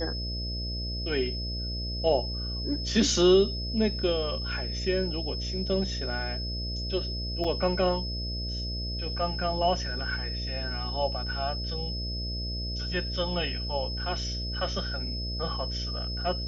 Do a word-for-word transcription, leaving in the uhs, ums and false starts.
的。对，哦，其实那个海鲜如果清蒸起来，就是如果刚刚就刚刚捞起来的海鲜，然后把它蒸，直接蒸了以后，它是它是很很好吃的，它